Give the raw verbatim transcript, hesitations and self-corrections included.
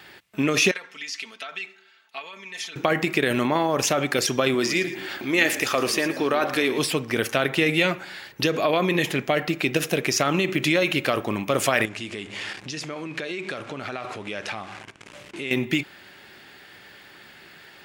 Nowshera police के मुताबिक अवामी national party के रहनुमा और साबिका सूबाई वज़ीर मियां इफ्तिखार हुसैन को रात गए उस वक्त गिरफ्तार किया गया जब अवामी नेशनल पार्टी के दफ्तर के सामने पी टी आई के कारकुनों पर फायरिंग की गई, जिसमें उनका एक कारकुन हलाक हो गया था। A N P